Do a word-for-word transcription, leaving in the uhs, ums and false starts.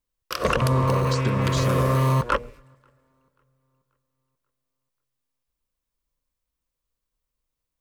Got a similar setup.